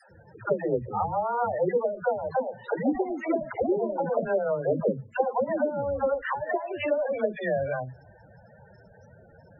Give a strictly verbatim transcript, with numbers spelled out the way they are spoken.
아, 애들보니까 인생지가 제일 많아요. 자, 거기서 가장 싫어하는 것 중에 하나.